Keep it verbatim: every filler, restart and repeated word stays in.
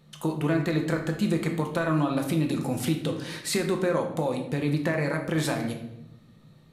Durante le trattative che portarono alla fine del conflitto, si adoperò poi per evitare rappresaglie.